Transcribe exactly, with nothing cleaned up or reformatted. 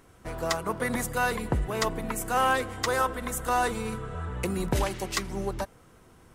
Up in the sky, way up in the sky, way up in the sky. Any boy touch the road.